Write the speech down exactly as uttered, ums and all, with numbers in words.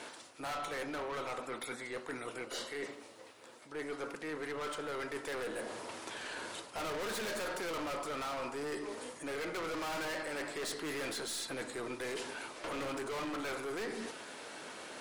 நாட்டில் என்ன ஊழல் நடந்துகிட்டு இருக்கு, எப்படி நடந்துகிட்டு இருக்கு அப்படிங்கிறத பற்றி விரிவாக சொல்ல வேண்டிய தேவையில்லை. ஆனால் ஒரு சில கருத்துக்களை மாத்திரம் நான் வந்து எனக்கு ரெண்டு விதமான எனக்கு எக்ஸ்பீரியன்சஸ் எனக்கு உண்டு. ஒன்று வந்து கவர்மெண்ட்ல இருந்தது,